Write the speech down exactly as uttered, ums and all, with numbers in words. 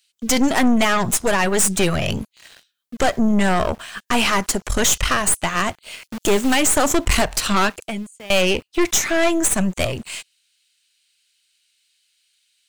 didn't announce what I was doing. But no, I had to push past that, give myself a pep talk and say, you're trying something.